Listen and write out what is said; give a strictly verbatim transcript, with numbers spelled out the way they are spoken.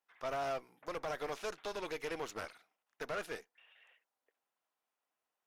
para, bueno, para conocer todo lo que queremos ver. ¿Te parece?